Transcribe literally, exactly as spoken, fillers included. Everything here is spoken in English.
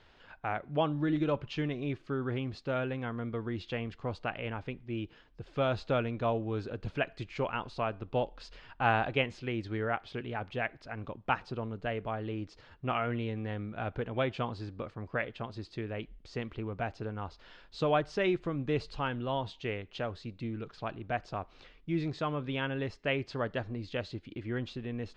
Uh, one really good opportunity through Raheem Sterling. I remember Reece James crossed that in. I think the, the first Sterling goal was a deflected shot outside the box. Uh, against Leeds, we were absolutely abject and got battered on the day by Leeds, not only in them uh, putting away chances, but from creative chances too. They simply were better than us. So I'd say from this time last year, Chelsea do look slightly better. Using some of the analyst data, I definitely suggest if, if you're interested in this